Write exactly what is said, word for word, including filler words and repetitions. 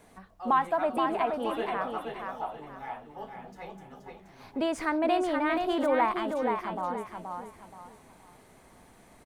บอสก็ไปจี้ที่ไอทีสิคะดิฉันไม่ได้มีหน้าที่ดูแลไอทีค่ะบอส